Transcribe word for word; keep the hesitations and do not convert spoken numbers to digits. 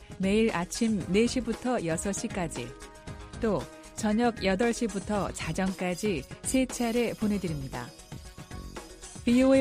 매일 아침 네 시부터 여섯 시까지, 또 저녁 여덟 시부터 자정까지 세 차례 보내드립니다. 비오에이